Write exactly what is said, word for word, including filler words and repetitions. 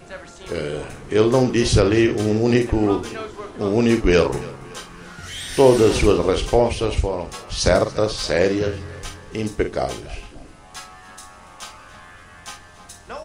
É, ele não disse ali um único, um único erro. Todas as suas respostas foram certas, sérias, impecáveis.